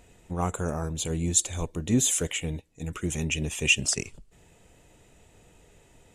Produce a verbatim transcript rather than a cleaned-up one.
Rocker arms are used to help reduce friction and improve engine efficiency.